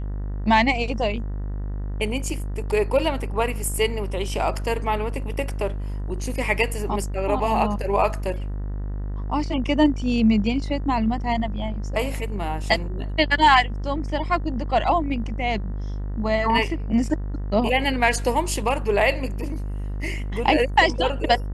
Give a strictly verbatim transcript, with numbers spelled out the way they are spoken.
معناه ايه طيب؟ ان انت كل ما تكبري في السن وتعيشي اكتر معلوماتك بتكتر، وتشوفي حاجات مستغرباها اه اكتر واكتر. اه عشان كده انتي مدياني شوية معلومات عنب يعني اي بصراحة. خدمة أنا عشان. اللي انا عرفتهم بصراحة كنت قارئاهم من كتاب و- انا ونسيت نسيت نصهم. يعني انا ما عشتهمش برضو لعلمك دول. دول اكيد قريتهم عشتهم برضو. بس